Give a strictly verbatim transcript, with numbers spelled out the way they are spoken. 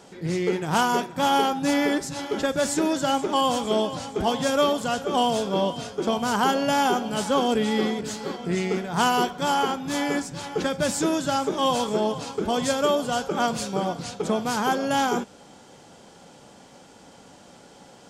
این حقم نیست که بسوزم آقا، پای روزت آقا چو محلم نذاری. این حقم نیست که بسوزم آقا، پای روزت اما چو محلم